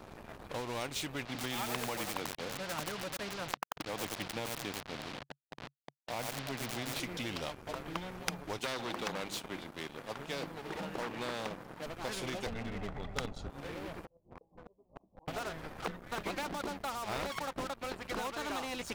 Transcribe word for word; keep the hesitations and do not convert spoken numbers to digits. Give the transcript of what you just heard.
ಅವರು ಆರ್ಸಿಪೇಟೆ by move ಮಾಡಿದ್ರಂತೆ, ಅದೇ ಗೊತ್ತಾಯಿಲ್ಲ, ಯಾವುದೋ ಕಿಡ್ನಾಪ್ ಕೇಸ್ನಲ್ಲಿ ಆರ್ಸಿಪೇಟೆ ಬೈಲ್ ಸಿಕ್ಲಿಲ್ಲ, ವಜಾ ಆಗೋಯ್ತು ಅವ್ರು ಆರ್ಸಿಪೇಟೆ ಬೈಲ್, ಅದಕ್ಕೆ ಅವ್ರನ್ನ ಕಸ್ಟಡಿ ತಗೊಂಡಿರ್ಬೇಕು ಅಂತ ಅನ್ಸುತ್ತೆ. ಮನೆಯಲ್ಲಿ